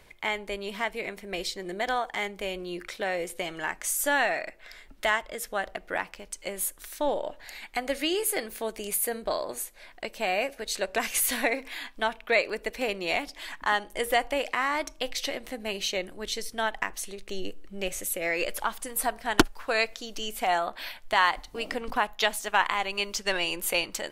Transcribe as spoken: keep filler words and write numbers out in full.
and then you have your information in the middle, and then you close them like so. That is what a bracket is for. And the reason for these symbols, okay, which look like so, not great with the pen yet, um, is that they add extra information which is not absolutely necessary. It's often some kind of quirky detail that we couldn't quite justify adding into the main sentence.